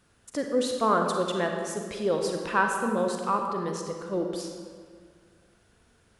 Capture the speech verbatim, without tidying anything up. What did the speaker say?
The response which met this appeal surpassed the most optimistic hopes.